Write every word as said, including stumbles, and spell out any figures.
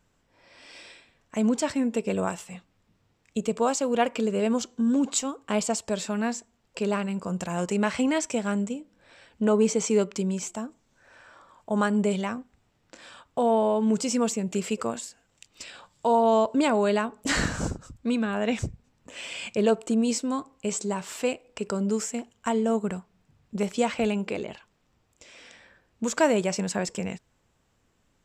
Hay mucha gente que lo hace y te puedo asegurar que le debemos mucho a esas personas que la han encontrado. ¿Te imaginas que Gandhi no hubiese sido optimista? O Mandela, o muchísimos científicos, o mi abuela, mi madre. El optimismo es la fe que conduce al logro, decía Helen Keller. Busca de ella si no sabes quién es.